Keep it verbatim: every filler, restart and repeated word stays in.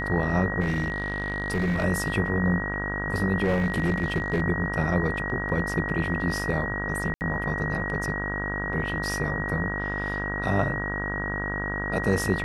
tua água e tudo mais, se tipo, não, você não tiver um equilíbrio, tipo, beber muita água, tipo, pode ser prejudicial, assim como uma falta dela pode ser prejudicial, então, a, até ser, tipo,